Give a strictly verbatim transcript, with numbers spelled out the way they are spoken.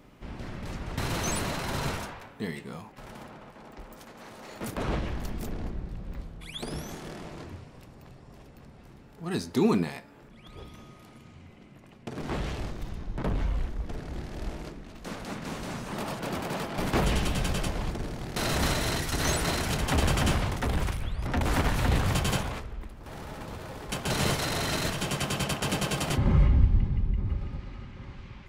There you go. What is doing that?